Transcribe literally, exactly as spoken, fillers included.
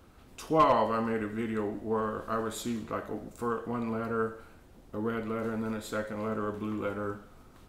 twelve, I made a video where I received like a, for one letter, a red letter, and then a second letter, a blue letter.